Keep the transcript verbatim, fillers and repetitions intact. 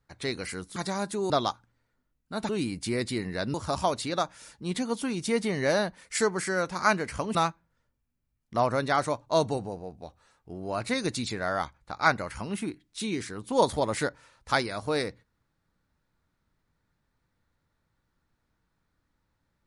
这个是大家就的了。那最接近人很好奇了，你这个最接近人是不是他按着程序呢？老专家说，哦不不不不，我这个机器人啊，他按照程序，即使做错了事，他也会